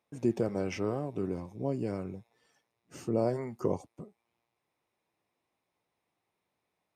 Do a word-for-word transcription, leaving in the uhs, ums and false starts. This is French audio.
Chef d'état-major de la Royal Flying Corps.